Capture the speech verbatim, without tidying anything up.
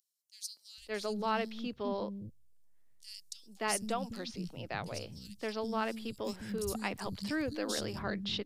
There's a lot of people that don't perceive me that way. There's a lot of people who I've helped through the really hard, shitty